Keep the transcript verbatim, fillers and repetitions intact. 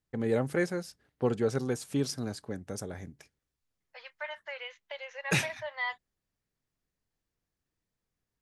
que me dieran fresas por yo hacerles fears en las cuentas a la gente. Oye, pero tú eres, tú eres una persona